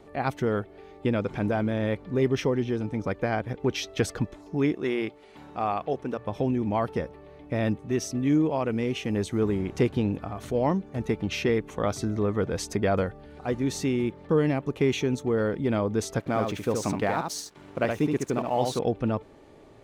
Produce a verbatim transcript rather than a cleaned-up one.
after, you know, the pandemic, labor shortages and things like that, which just completely uh, opened up a whole new market. And this new automation is really taking uh, form and taking shape for us to deliver this together. I do see current applications where, you know, this technology fills some gaps, but I think it's going to also open up